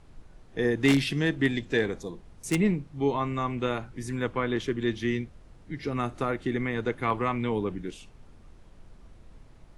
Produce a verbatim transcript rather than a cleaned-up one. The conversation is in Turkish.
e, değişimi birlikte yaratalım. Senin bu anlamda bizimle paylaşabileceğin üç anahtar kelime ya da kavram ne olabilir?